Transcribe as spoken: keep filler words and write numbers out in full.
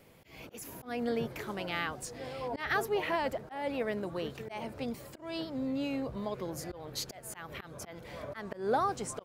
is finally coming out. Now, as we heard earlier in the week, there have been three new models launched at Southampton, and the largest of